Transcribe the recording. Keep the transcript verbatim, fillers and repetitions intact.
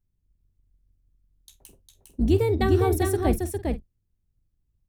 Gidan ɗan Hausa suka